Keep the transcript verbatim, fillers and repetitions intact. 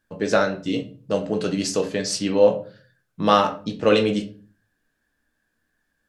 pesanti da un punto di vista offensivo, ma i problemi di